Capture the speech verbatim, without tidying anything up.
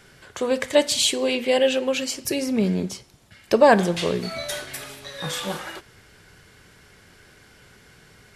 Człowiek traci siłę i wiarę, że może się coś zmienić. To bardzo boli. A szlak.